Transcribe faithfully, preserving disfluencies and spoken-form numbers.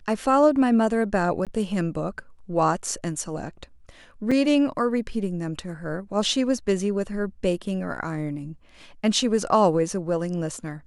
I followed my mother about with the hymn book, Watts and Select, reading or repeating them to her while she was busy with her baking or ironing, and she was always a willing listener.